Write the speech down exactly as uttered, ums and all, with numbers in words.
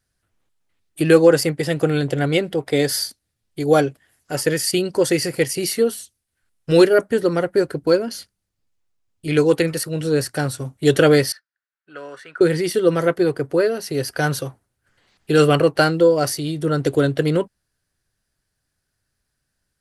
Y luego ahora sí empiezan con el entrenamiento, que es igual, hacer cinco o seis ejercicios muy rápidos, lo más rápido que puedas, y luego treinta segundos de descanso. Y otra vez, los cinco ejercicios lo más rápido que puedas y descanso. Y los van rotando así durante cuarenta minutos.